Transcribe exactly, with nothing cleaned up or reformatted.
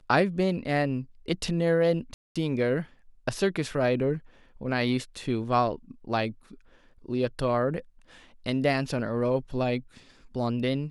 I've been an itinerant singer, a circus rider, when I used to vault like Leotard and dance on a rope like Blondin.